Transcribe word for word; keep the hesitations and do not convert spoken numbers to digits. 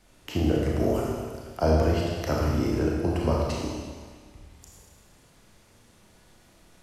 Kinder geboren: Albrecht, Gabriele und Martin.